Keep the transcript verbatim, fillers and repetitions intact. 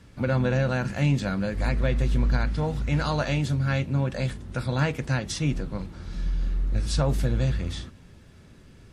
Ik ben dan weer heel erg eenzaam. Dat ik eigenlijk weet dat je elkaar toch in alle eenzaamheid nooit echt tegelijkertijd ziet. Ook wel dat het zo ver weg is.